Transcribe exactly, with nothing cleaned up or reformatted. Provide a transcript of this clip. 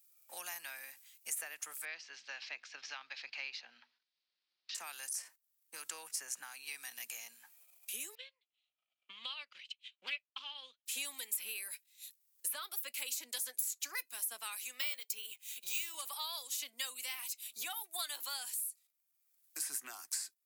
All I know is that it reverses the effects of zombification. Charlotte, your daughter's now human again. Human? Margaret, we're all humans here. Zombification doesn't strip us of our humanity. You of all should know that. You're one of us. Missus Knox,